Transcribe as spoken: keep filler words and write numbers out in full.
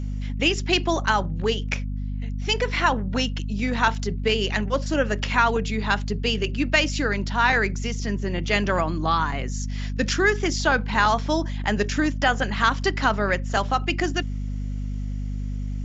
These people are weak. Think of how weak you have to be and what sort of a coward you have to be that you base your entire existence and agenda on lies. The truth is so powerful, and the truth doesn't have to cover itself up because the